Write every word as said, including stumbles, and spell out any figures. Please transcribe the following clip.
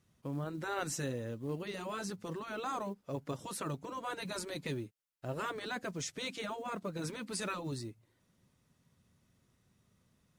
قومندان صاحب هغوی یوازې پر لویو لارو او پخو سړکونو باندې ګزمې کوي. هغه مې لکه په شپې کې یو وار په ګزمې پسې راوځي.